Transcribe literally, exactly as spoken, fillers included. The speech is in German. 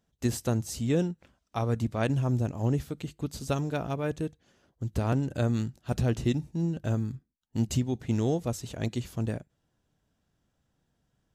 distanzieren, aber die beiden haben dann auch nicht wirklich gut zusammengearbeitet. Und dann ähm, hat halt hinten ähm, ein Thibaut Pinot, was ich eigentlich von der